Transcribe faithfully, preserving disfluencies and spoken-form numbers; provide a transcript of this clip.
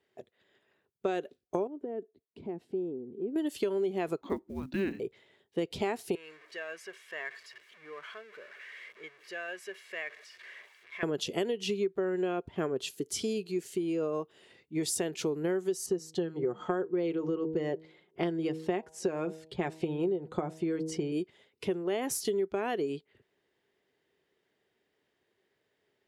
But all that caffeine, even if you only have a couple a day, the caffeine does affect your hunger. It does affect how much energy you burn up, how much fatigue you feel, your central nervous system, your heart rate a little bit, and the effects of caffeine in coffee or tea can last in your body